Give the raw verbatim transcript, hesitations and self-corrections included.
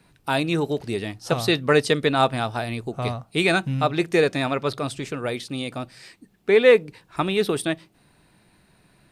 آئینی حقوق دیے جائیں. سب سے بڑے چیمپئن آپ ہیں آپ آئینی حقوق کے, ٹھیک ہے نا. آپ لکھتے رہتے ہیں ہمارے پاس کانسٹیٹیوشنل رائٹس نہیں ہے. پہلے ہمیں یہ سوچنا ہے